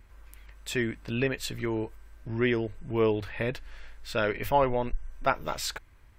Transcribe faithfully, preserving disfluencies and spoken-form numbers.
to the limits of your real world head. So if I want that, that's